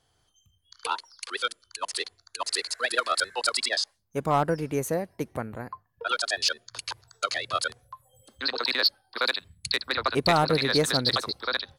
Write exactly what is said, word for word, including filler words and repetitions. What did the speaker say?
இப்போ auto TDS tick பண்றேன். இப்போ ஆட்டோ டிடிஎஸ் வந்துருச்சு.